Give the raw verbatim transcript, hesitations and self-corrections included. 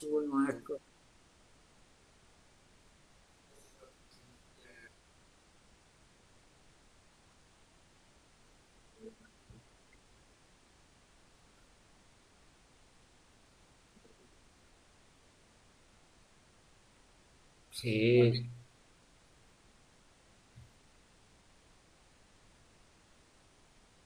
nessuno, ecco. Sì,